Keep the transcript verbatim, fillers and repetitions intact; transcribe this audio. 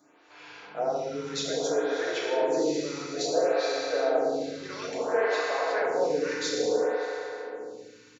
um, with respect to individual mistakes. And, um, you know, I can create about fair one in the next story.